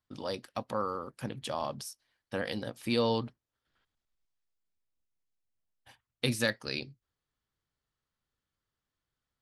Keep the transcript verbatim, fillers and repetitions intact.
like upper kind of jobs that are in that field. Exactly.